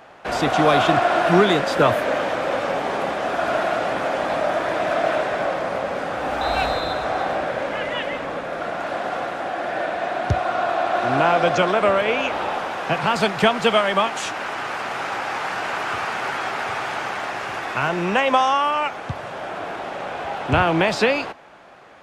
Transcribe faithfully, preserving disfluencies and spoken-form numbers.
Situation, brilliant stuff. Now the delivery, it hasn't come to very much. And Neymar. Now Messi.